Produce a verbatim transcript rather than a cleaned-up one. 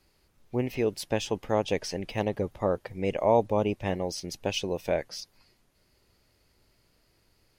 Winfield Special Projects in Canoga Park made all body panels and special effects.